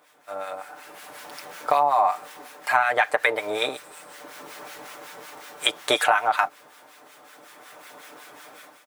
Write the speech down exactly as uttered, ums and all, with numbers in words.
เอ่อก็ถ้าอยากจะเป็นอย่างนี้อีกกี่ครั้งอะครับ